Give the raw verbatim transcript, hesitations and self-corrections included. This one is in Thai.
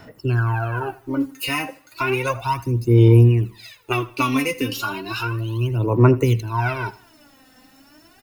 แล้วมันแค่ครั้งนี้เราพลาดจริงๆเราเราไม่ได้ตื่นสายนะครั้งนี้แต่รถมันติดอะ